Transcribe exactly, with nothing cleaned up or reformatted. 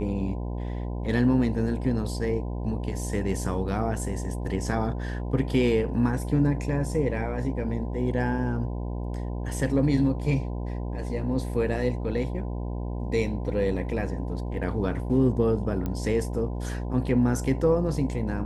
eh, era el momento en el que uno se, como que se desahogaba, se desestresaba, porque más que una clase era básicamente ir a hacer lo mismo que hacíamos fuera del colegio, dentro de la clase. Entonces, era jugar fútbol, baloncesto, aunque más que todo nos inclinábamos